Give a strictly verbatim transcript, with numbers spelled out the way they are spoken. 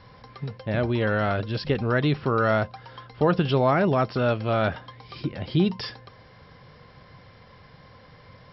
Yeah, we are uh, just getting ready for uh, fourth of July. Lots of uh, he heat.